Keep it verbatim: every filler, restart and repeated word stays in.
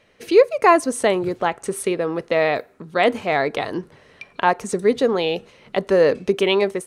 A few of you guys were saying you'd like to see them with their red hair again, because uh, originally at the beginning of this